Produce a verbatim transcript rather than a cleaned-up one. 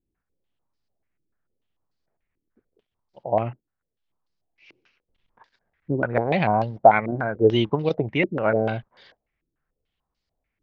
Ủa? Như bạn gái hả? Toàn hả, kiểu gì cũng có tình tiết, gọi là